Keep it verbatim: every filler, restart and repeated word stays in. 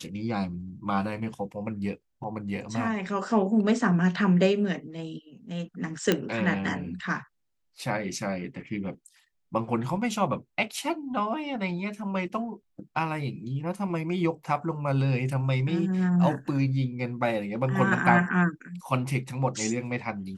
แต่นิยายมันมาได้ไม่ครบเพราะมันเยอะเพราะมันเยอะใช่มากเขาเขาคงไม่สามารถทำได้เหมือนในในหนังสือเขนาดนั้นออค่ะใช่ใช่แต่คือแบบบางคนเขาไม่ชอบแบบแอคชั่นน้อยอะไรเงี้ยทำไมต้องอะไรอย่างนี้แล้วทำไมไม่ยกทัพลงมาเลยทำไมอ่ไม่เอาาปืนยิงกันไปอะไรเงี้ยบางอ่าคนมันตามอ่าอ่าคอนเทกต์ทั้งหมดในเรื่องไม่ทันจ